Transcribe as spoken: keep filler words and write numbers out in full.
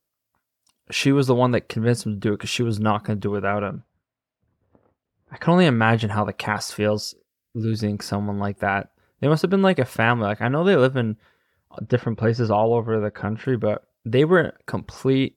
she was the one that convinced him to do it because she was not going to do it without him. I can only imagine how the cast feels losing someone like that. They must have been like a family. Like, I know they live in different places all over the country, but they were complete